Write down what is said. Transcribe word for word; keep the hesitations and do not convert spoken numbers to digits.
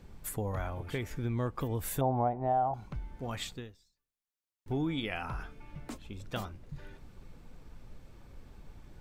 Four hours. Okay, through the miracle of film right now. Watch this. Booyah! She's done.